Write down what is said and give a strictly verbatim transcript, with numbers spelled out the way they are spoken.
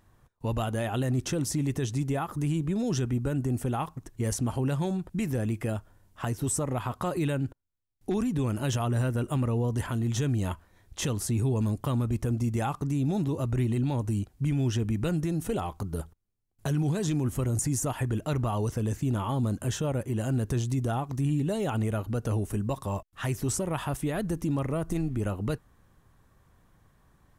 وبعد إعلان تشيلسي لتجديد عقده بموجب بند في العقد يسمح لهم بذلك، حيث صرح قائلا: أريد أن أجعل هذا الأمر واضحا للجميع، تشيلسي هو من قام بتمديد عقدي منذ أبريل الماضي بموجب بند في العقد. المهاجم الفرنسي صاحب الأربع وثلاثين عاما أشار إلى أن تجديد عقده لا يعني رغبته في البقاء، حيث صرح في عدة مرات برغبته